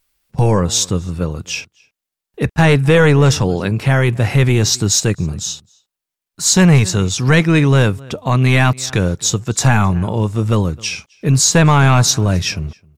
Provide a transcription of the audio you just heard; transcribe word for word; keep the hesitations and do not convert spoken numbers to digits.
poorest of the village. It paid very little and carried the heaviest of stigmas. Sin-eaters regularly lived on the outskirts of the town or the village, in semi-isolation,